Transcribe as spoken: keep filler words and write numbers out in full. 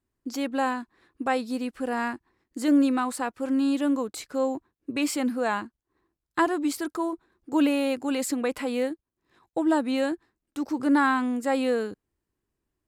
जेब्ला बायगिरिफोरा जोंनि मावसाफोरनि रोंग'थिखौ बेसेन होआ आरो बिसोरखौ गले गले सोंबाय थायो, अब्ला बेयो दुखु गोनां जायो।